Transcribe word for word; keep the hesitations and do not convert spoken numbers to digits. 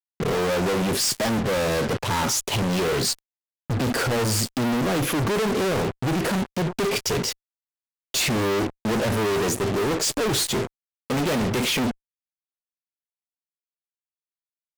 or where you've spent the, the past ten years. Because in life, for good and ill, we become addicted to whatever it is that we're exposed to. And again, addiction